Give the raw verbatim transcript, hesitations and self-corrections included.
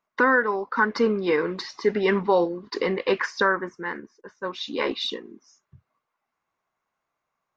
Thurtle continued to be involved in ex-servicemen's associations.